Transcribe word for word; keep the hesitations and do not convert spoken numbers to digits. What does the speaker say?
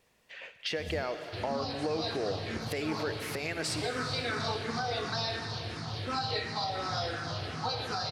Check out our local favorite fantasy.